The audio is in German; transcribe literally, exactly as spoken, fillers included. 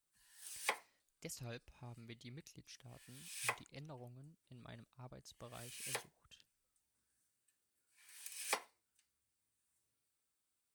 Deshalb haben wir die Mitgliedstaaten und die Änderungen in meinem Arbeitsbereich ersucht.